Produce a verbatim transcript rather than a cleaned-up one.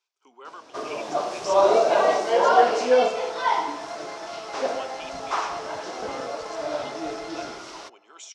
Whoever believes in this when you're